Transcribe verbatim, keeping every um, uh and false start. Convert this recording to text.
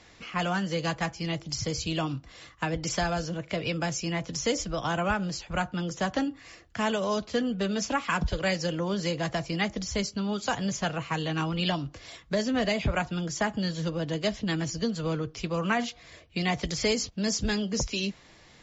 حلوان زيغاتات يونايتد ستيتس يلوم عبد السابع زركب إمباسي يونايتد ستيتس بقربة مسحبرات منقساتن كالووتن بمسرح عب تغراي زلو زيغاتات يونايتد ستيتس نموصة نسرح لنا ونيلوم بازم داي حبرات منقسات نزهو بدقف نمسجن زبولو تيبورناج يونايتد ستيتس مس منقستي